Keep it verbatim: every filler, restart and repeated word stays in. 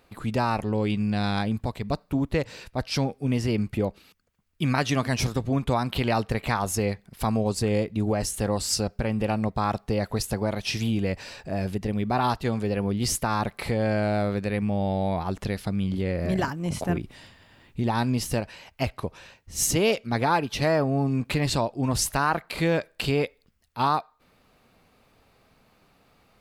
liquidarlo in, uh, in poche battute. Faccio un esempio. Immagino che a un certo punto anche le altre case famose di Westeros prenderanno parte a questa guerra civile. Eh, vedremo i Baratheon, vedremo gli Stark, eh, vedremo altre famiglie. I Lannister. Qui. I Lannister. Ecco, se magari c'è un, che ne so, uno Stark che ha